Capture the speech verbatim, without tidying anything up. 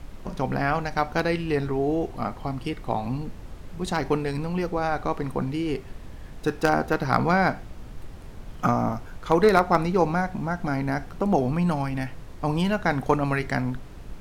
พอจบแล้วนะครับก็ได้เรียนรู้ความคิดของผู้ชายคนหนึ่งต้องเรียกว่าก็เป็นคนที่จะจะจะถามว่าเขาได้รับความนิยมมากมากมายนะต้องบอกว่าไม่น้อยนะเอางี้แล้วกันคนอเมริกัน